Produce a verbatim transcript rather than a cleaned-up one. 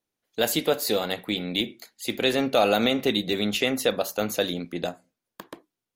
La situazione, quindi, si presentò alla mente di De Vincenzi abbastanza limpida.